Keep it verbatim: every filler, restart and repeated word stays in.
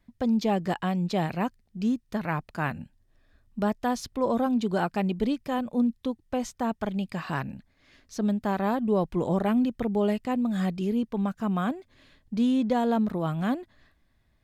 penjagaan jarak diterapkan. Batas sepuluh orang juga akan diberikan untuk pesta pernikahan. Sementara dua puluh orang diperbolehkan menghadiri pemakaman di dalam ruangan